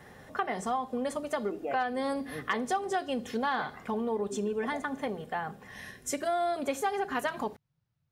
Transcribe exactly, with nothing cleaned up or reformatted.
하면서 국내 소비자 물가는 안정적인 둔화 경로로 진입을 한 상태입니다. 지금 이제 시장에서 가장 걱